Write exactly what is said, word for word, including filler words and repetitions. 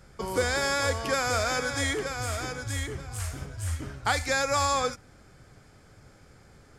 فکردی اگر راز